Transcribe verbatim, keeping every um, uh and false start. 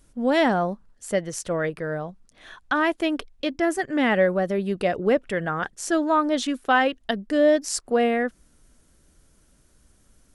"Well," said the Story Girl, "I think it doesn't matter whether you get whipped or not, so long as you fight a good, square